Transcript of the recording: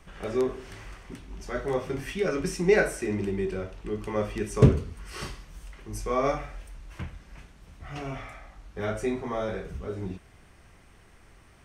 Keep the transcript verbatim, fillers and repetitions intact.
Also zwei Komma fünf vier, also ein bisschen mehr als zehn Millimeter, null Komma vier Zoll. Und zwar ja, zehn, weiß ich nicht.